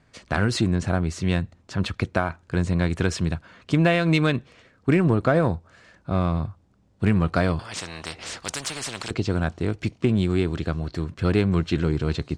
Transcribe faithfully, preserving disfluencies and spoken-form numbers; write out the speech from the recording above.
나눌 수 있는 사람이 있으면 참 좋겠다 그런 생각이 들었습니다. 김나영님은 우리는 뭘까요? 어, 우리는 뭘까요? 하셨는데 어떤 책에서는 그렇게 적어놨대요. 빅뱅 이후에 우리가 모두 별의 물질로 이루어졌기